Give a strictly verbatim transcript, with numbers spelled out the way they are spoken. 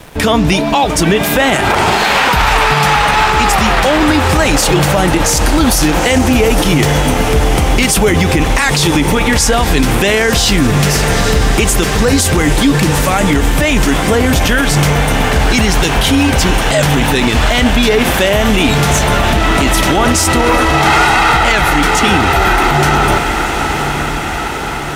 Become the ultimate fan. It's the only place you'll find exclusive N B A gear. It's where you can actually put yourself in their shoes. It's the place where you can find your favorite player's jersey. It is the key to everything an N B A fan needs. It's one store, every team.